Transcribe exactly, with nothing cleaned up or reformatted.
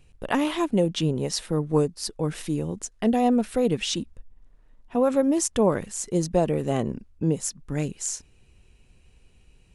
But I have no genius for woods or fields, and I am afraid of sheep. However, Miss Doris is better than Miss Brace."